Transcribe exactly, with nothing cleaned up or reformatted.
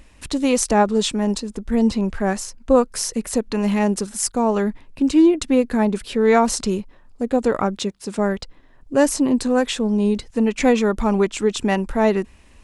After the establishment of the printing press, books, except in the hands of the scholar, continued to be a kind of curiosity, like other objects of art, less an intellectual need than a treasure upon which rich men prided.